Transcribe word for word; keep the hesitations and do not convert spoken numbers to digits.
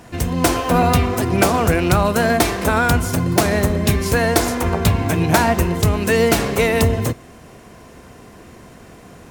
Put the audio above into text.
Ignoring all the consequences and hiding from the